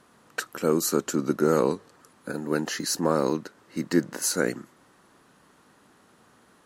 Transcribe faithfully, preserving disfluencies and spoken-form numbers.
closer to the girl, and when she smiled, he did the same.